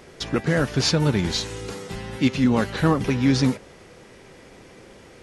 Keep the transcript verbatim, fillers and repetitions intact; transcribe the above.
Repair facilities. If you are currently using